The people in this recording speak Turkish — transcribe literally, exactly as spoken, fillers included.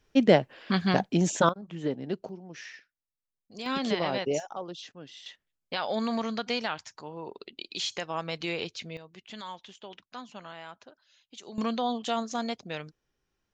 de Hı hı. ya, insan düzenini kurmuş. Yani, iki vadeye evet. alışmış. Ya, onun umurunda değil artık. O iş devam ediyor, etmiyor. Bütün alt üst olduktan sonra hayatı hiç umurunda olacağını zannetmiyorum.